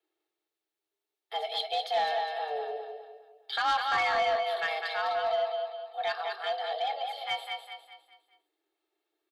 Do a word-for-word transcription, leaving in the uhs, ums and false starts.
Also ich biete äh, Trauerfeiern, freie Trauer oder auch andere Lebensfeste.